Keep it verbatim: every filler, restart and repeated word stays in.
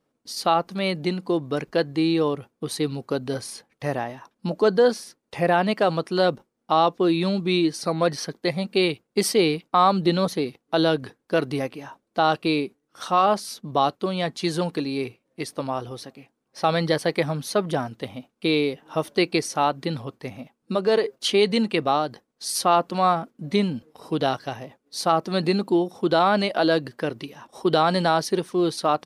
ساتویں دن کو برکت دی اور اسے مقدس ٹھہرایا۔ مقدس ٹھہرانے کا مطلب آپ یوں بھی سمجھ سکتے ہیں کہ اسے عام دنوں سے الگ کر دیا گیا تاکہ خاص باتوں یا چیزوں کے لیے استعمال ہو سکے۔ سامعین، جیسا کہ ہم سب جانتے ہیں کہ ہفتے کے سات دن ہوتے ہیں، مگر چھ دن کے بعد ساتواں دن خدا کا ہے۔ ساتویں دن کو خدا نے الگ کر دیا۔ خدا نے نہ صرف سات